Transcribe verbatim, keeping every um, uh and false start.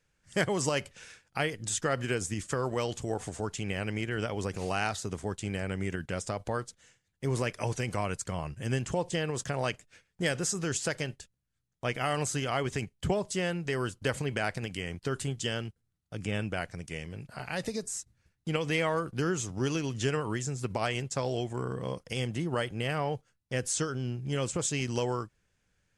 It was like, I described it as the farewell tour for fourteen nanometer. That was like the last of the fourteen nanometer desktop parts. It was like, oh, thank God it's gone. And then twelfth gen was kind of like, yeah, this is their second. Like, honestly, I would think twelfth gen, they were definitely back in the game. thirteenth gen, again, back in the game. And I think it's, you know, they are, there's really legitimate reasons to buy Intel over uh, A M D right now at certain, you know, especially lower